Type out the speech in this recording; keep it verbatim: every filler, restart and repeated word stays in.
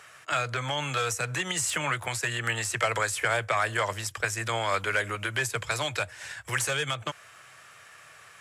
demande sa démission. Le conseiller municipal bressuirais, par ailleurs vice-président de l'agglo deux B, se présente, vous le savez maintenant,